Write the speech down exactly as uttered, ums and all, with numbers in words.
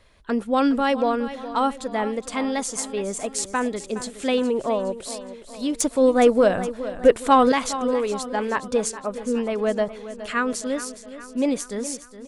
And one by one, after them the ten lesser spheres expanded into flaming orbs. Beautiful they were, but far less glorious than that disk of whom they were the counsellors, ministers,